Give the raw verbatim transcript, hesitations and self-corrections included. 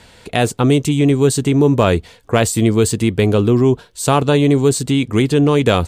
as Amity University Mumbai, Christ University Bengaluru, Sardar University Greater Noida,